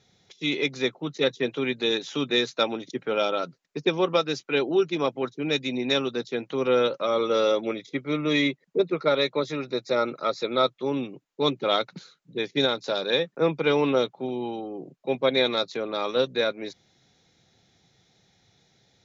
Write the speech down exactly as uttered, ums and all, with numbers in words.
și execuția centurii de sud-est a municipiului Arad. Este vorba despre ultima porțiune din inelul de centură al municipiului, pentru care Consiliul Județean a semnat un contract de finanțare împreună cu Compania Națională de Administrație